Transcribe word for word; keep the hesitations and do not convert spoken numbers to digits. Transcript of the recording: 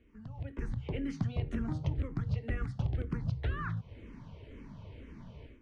With this industry until I'm stupid rich, and now I'm stupid rich.